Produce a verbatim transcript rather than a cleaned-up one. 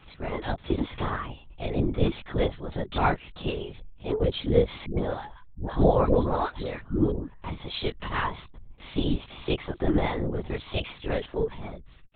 spread up to the sky, and in this cliff was a dark cave in which lived Scylla, a horrible monster who, as the ship passed, seized six of the men with her six dreadful heads.